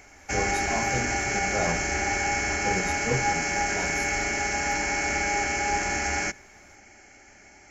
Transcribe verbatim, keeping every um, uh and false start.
goes often to the well, but is broken at last.